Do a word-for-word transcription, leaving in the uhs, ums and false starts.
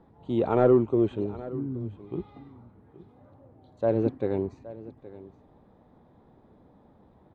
কি Anarul commission Anarul commission চার হাজার টাকা নিচ্ছে চার হাজার টাকা নিচ্ছে